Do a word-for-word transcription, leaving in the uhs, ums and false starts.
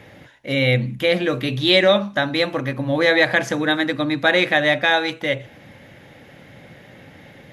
Eh, qué es lo que quiero también, porque como voy a viajar seguramente con mi pareja de acá, ¿viste?